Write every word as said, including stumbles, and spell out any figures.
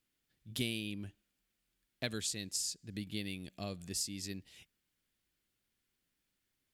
game ever since the beginning of the season.